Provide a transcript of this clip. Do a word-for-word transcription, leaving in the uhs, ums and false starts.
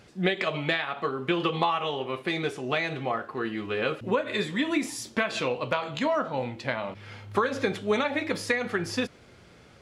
make a map or build a model of a famous landmark where you live. What is really special about your hometown? For instance, when I think of San Francisco,